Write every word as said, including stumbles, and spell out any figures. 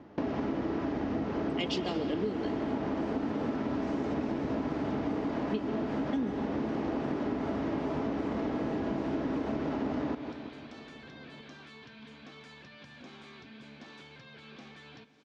才知道我的论文。你嗯。